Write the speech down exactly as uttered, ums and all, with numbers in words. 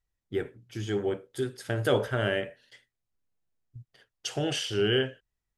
也就是我这反正在我看来，充实。